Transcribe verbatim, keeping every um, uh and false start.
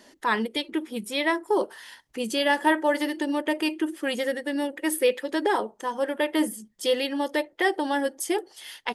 পানিতে একটু ভিজিয়ে রাখো। ভিজিয়ে রাখার পরে যদি তুমি ওটাকে একটু ফ্রিজে যদি তুমি ওটাকে সেট হতে দাও, তাহলে ওটা একটা জেলির মতো একটা তোমার হচ্ছে